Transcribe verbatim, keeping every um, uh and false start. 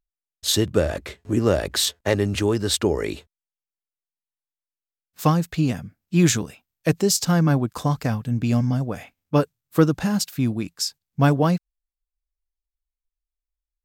Sit back, relax, and enjoy the story. five p m Usually, at this time I would clock out and be on my way. But for the past few weeks, my wife